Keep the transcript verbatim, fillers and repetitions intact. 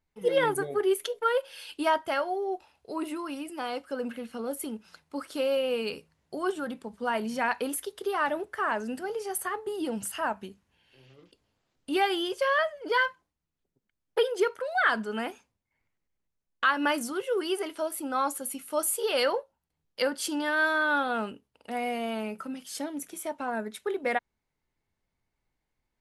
criança, por isso que foi. E até o, o juiz, na época, eu lembro que ele falou assim, porque o júri popular, eles já, eles que criaram o caso, então eles já sabiam, sabe? Uhum. E aí já, já pendia para um lado, né? Ah, mas o juiz, ele falou assim, nossa, se fosse eu, eu tinha, é, como é que chama? Esqueci a palavra, tipo, liberado.